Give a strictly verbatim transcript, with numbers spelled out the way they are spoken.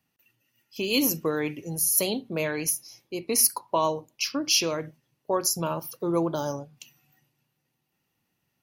He is buried in Saint Mary's Episcopal Churchyard, Portsmouth, Rhode Island.